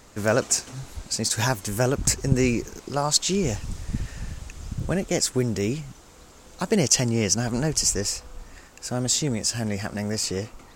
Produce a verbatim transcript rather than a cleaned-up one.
Developed, seems to have developed in the last year. When it gets windy, I've been here ten years and I haven't noticed this, so I'm assuming it's only happening this year.